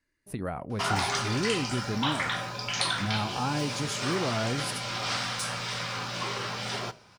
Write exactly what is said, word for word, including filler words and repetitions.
route, which is really good to know. Now, I just realized